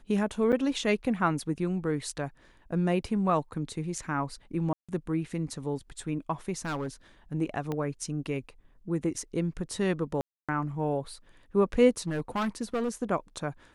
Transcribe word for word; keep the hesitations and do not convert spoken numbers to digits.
He had hurriedly shaken hands with young Brewster and made him welcome to his house in one of the brief intervals between office hours and the ever-waiting gig, with its imperturbable brown horse, who appeared to know quite as well as the doctor